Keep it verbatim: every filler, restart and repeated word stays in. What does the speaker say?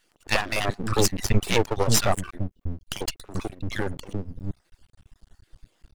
that man in prison is incapable of suffering, guilty, concluded irritably.